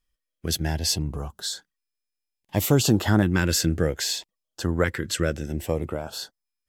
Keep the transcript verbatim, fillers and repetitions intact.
was Madison Brooks. I first encountered Madison Brooks through records rather than photographs.